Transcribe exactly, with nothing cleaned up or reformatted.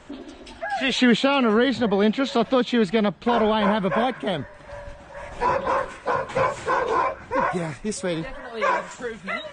She was showing a reasonable interest. I thought she was going to plot away and have a bite cam. Yeah, here, sweetie. Definitely an improvement.